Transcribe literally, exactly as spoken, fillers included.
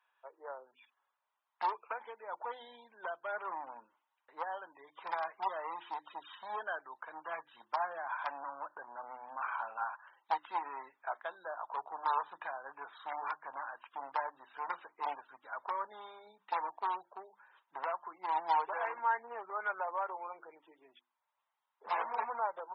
To ranka dai akwai labarin yaron da ya kira iyayen shi ya ce shi yana dokan daji baya hannun waɗannan mahara, ya ce akalla akwai kuma wasu tare da su haka nan a cikin daji sun rasa inda suke. Akwai wani taimako ku da za ku iya yi wajen? Da ai ma ni yanzu wannan labarin wurin ka nake jin shi. Muna da